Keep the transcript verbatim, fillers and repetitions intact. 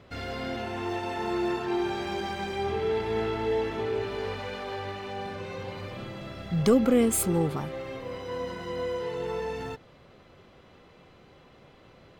Доброе слово.